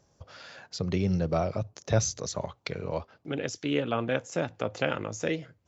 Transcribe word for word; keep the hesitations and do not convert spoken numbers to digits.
som det innebär att testa saker. Och... Men är spelande ett sätt att träna sig?